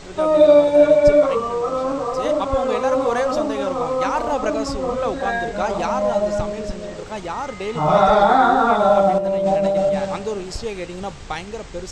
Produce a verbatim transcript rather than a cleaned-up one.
அப்போ உங்க எல்லாருக்கும் ஒரே ஒரு சந்தேகம் இருக்கும், யாரா பிரகாஷ் உள்ள உட்கார்ந்துருக்கா, யார் அந்த சமையல் செஞ்சுட்டு இருக்கா, யார் டெய்லி அப்படின்னு நீங்க நினைக்கிறீங்க. அங்க ஒரு ஹிஸ்டரியை கேட்டீங்கன்னா பயங்கர பெருசு.